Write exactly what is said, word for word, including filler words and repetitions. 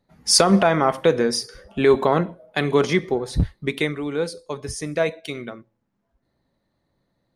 Some time after this, Leucon and Gorgippos became rulers of the Sindike kingdom.